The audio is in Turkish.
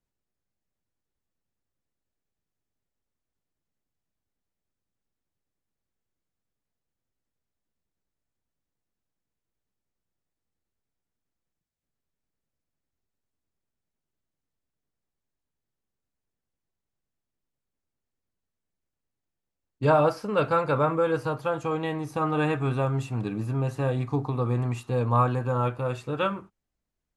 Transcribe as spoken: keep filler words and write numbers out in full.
Ya aslında kanka ben böyle satranç oynayan insanlara hep özenmişimdir. Bizim mesela ilkokulda benim işte mahalleden arkadaşlarım